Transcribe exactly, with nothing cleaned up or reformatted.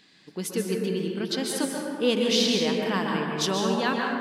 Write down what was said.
Questi obiettivi di processo e riuscire a trarre gioia